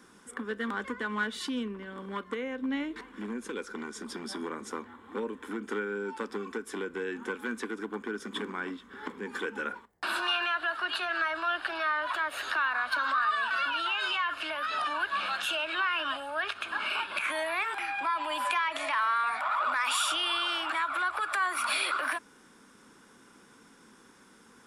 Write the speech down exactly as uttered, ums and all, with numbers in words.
Când vedem atâtea mașini moderne... Bineînțeles că ne simțim în siguranță. Ori între toate unitățile de intervenție, cred că pompierii sunt cei mai de încredere. Mie mi-a plăcut cel mai mult când ne-a arătat scara cea mare. Mie mi-a plăcut cel mai mult când m-am uitat la mașini. Mi-a plăcut azi.